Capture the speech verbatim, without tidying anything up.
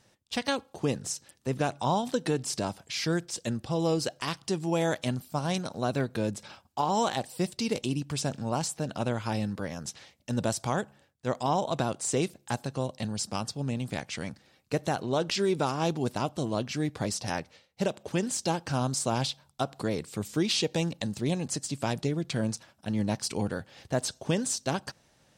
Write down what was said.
Check out Quince. They've got all the good stuff, shirts and polos, activewear, and fine leather goods, all at fifty to eighty percent less than other high-end brands. And the best part? They're all about safe, ethical, and responsible manufacturing. Get that luxury vibe without the luxury price tag. Hit up quince.com slash upgrade for free shipping and three sixty-five day returns on your next order. That's quince dot com.